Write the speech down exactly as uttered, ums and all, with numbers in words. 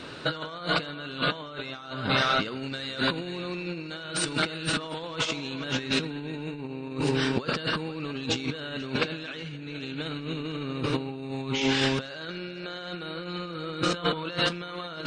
أدراك ما القارعة يوم يكون الناس كالفراش المبثوث وتكون الجبال كالعهن المنفوش فأما من ثقلت موازينه